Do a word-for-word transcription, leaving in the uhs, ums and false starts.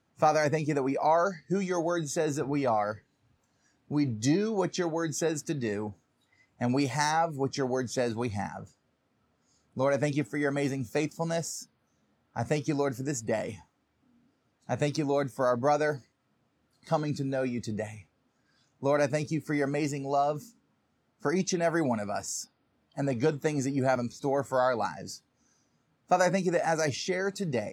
Father, I thank you that we are who your word says that we are. We do what your word says to do, and we have what your word says we have. Lord, I thank you for your amazing faithfulness. I thank you, Lord, for this day. I thank you, Lord, for our brother coming to know you today. Lord, I thank you for your amazing love for each and every one of us and the good things that you have in store for our lives. Father, I thank you that as I share today,